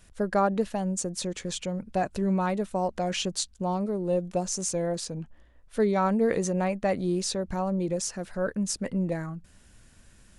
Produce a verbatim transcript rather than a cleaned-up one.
For God defend, said Sir Tristram, that through my default thou shouldst longer live thus a Saracen. For yonder is a knight that ye, Sir Palomides, have hurt and smitten down.